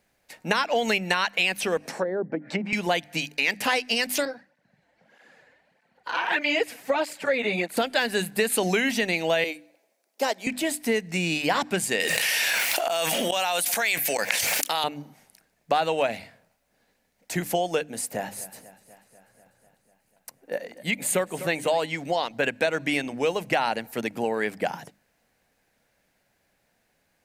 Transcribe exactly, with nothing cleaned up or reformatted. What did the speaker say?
not only not answer a prayer, but give you like the anti-answer. I mean, it's frustrating and sometimes it's disillusioning. Like, God, you just did the opposite of what I was praying for. Um, by the way, twofold litmus test. You can circle things all you want, but it better be in the will of God and for the glory of God.